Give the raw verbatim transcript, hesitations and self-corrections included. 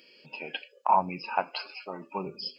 armies had to throw bullets